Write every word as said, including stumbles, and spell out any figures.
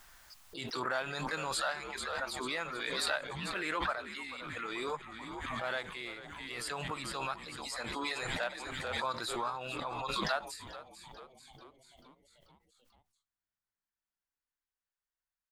y tú realmente no sabes en qué te estás subiendo. O sea, es un peligro para ti, te lo digo, para que pienses un poquito más quizá en tu bienestar cuando te subas a un, a un mototaxi.